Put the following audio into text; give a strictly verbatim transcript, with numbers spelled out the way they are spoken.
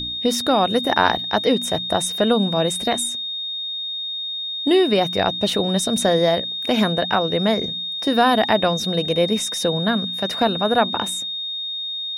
hur skadligt det är att utsättas för långvarig stress. Nu vet jag att personer som säger "det händer aldrig mig" tyvärr är de som ligger i riskzonen för att själva drabbas.